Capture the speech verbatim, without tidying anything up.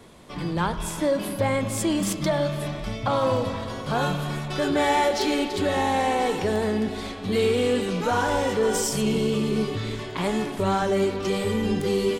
And lots of fancy stuff. Oh, Puff the magic dragon lived by the sea and frolicked in the